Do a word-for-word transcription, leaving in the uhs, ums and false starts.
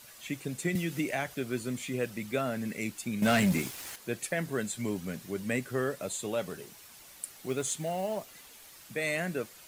She continued the activism she had begun in eighteen ninety. The temperance movement would make her a celebrity. With a small band of